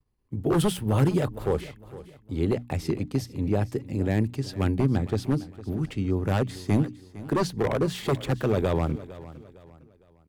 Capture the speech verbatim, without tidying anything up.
بہٕ اوسُس واریاہ خۄش ییٚلہِ اسہِ أکِس انڈیا تہٕ انگلینڈ کِس ون ڈے میچس منٛز وُچھ یووراج سنگھ کرس براڈس شےٚ چھکہٕ لگاوان۔